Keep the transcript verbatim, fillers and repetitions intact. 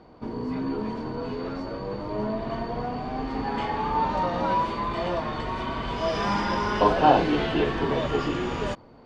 Ottavio,